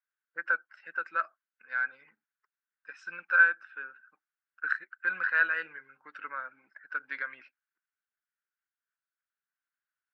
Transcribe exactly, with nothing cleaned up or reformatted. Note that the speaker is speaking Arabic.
حتت حتت لأ، يعني تحس إن أنت قاعد في في خ فيلم خيال علمي من كتر ما الحتت دي جميلة.